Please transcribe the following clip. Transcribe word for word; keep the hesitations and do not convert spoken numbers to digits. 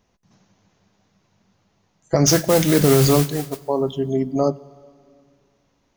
Consequently, the resulting topology need not